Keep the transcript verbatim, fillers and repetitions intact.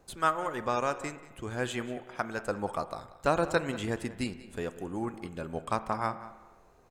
اسمعوا عبارات تهاجم حملة المقاطعة. تارة من جهة الدين فيقولون إن المقاطعة